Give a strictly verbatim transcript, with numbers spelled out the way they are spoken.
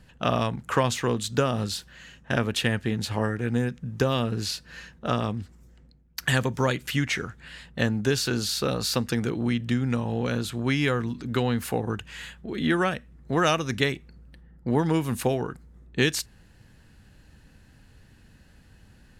Um, Crossroads does have a champion's heart, and it does um, have a bright future. And this is uh, something that we do know as we are going forward. You're right. We're out of the gate. We're moving forward. It's